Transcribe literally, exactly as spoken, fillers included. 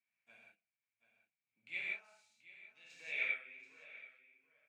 Give us this day our daily bread.